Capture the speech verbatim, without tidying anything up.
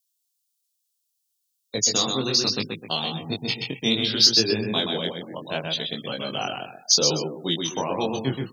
It's not really something I'm interested in. My wife would love to have chicken, but I'm not. So we probably